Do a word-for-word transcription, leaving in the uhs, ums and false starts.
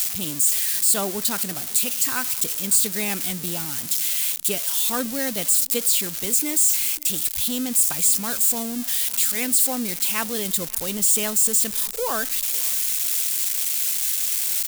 campaigns. So we're talking about TikTok to Instagram and beyond. Get hardware that fits your business, take payments by smartphone, transform your tablet into a point-of-sale system, or